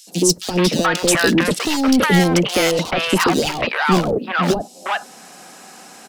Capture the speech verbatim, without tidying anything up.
these fun characters that you defend, and then they help you figure out, you know, what